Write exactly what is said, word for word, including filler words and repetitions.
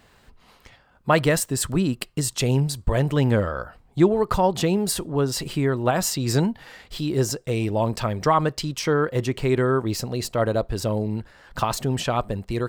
My guest this week is James Brendlinger. You will recall James was here last season. He is a longtime drama teacher, educator, recently started up his own costume shop and theater